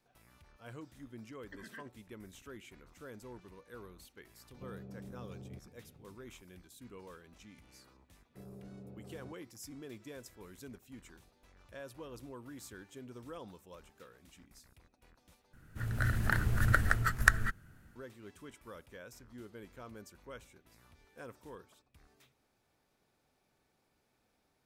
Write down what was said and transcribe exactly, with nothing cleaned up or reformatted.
I hope you've enjoyed this funky demonstration of transorbital aerospace, Telluric Technologies' exploration into pseudo-R N Gs. We can't wait to see many dance floors in the future, as well as more research into the realm of logic R N Gs. Regular Twitch broadcasts if you have any comments or questions, and of course,